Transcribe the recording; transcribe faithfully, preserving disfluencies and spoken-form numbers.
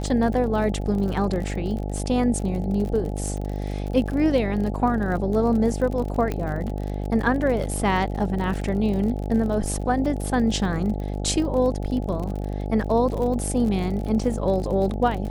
Another large blooming elder tree stands near the new booths. It grew there in the corner of a little miserable courtyard, and under it sat, of an afternoon, in the most splendid sunshine, two old people, an old old seaman and his old old wife.